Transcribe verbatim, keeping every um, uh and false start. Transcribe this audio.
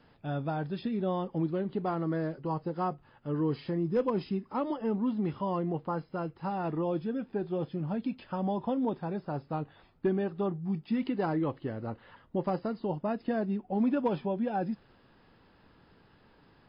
ورزش ایران. امیدواریم که برنامه دو هفته قبل رو شنیده باشید. اما امروز میخوایم مفصل‌تر راجع به فدراسیون هایی که کماکان معترض هستن به مقدار بودجه که دریافت کردن مفصل صحبت کردیم. امید باشوابی عزیز